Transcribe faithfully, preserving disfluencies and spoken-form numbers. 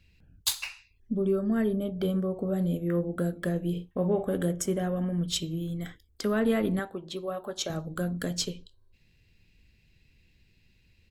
Buli omu alina eddembe okuba n'ebyobugagga bye oba okwegattira awamu mu kibiina. Tewali alina kuggyibwako kya bugagga kye.